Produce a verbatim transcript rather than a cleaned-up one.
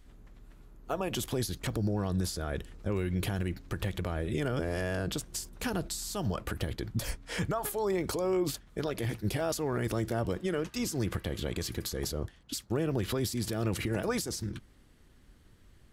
I might just place a couple more on this side. That way we can kind of be protected by, you know, eh, just kind of somewhat protected. Not fully enclosed in like a heckin' castle or anything like that, but, you know, decently protected, I guess you could say so. Just randomly place these down over here. At least it's